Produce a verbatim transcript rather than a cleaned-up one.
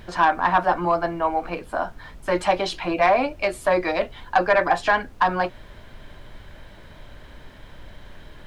time. I have that more than normal pizza. So Turkish pide is so good. I've got a restaurant. I'm like